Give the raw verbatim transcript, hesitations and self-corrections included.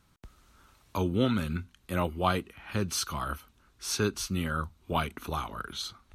A woman in a white headscarf sits near white flowers.